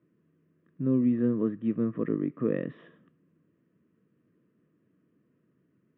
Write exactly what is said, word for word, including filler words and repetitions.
No reason was given for the request.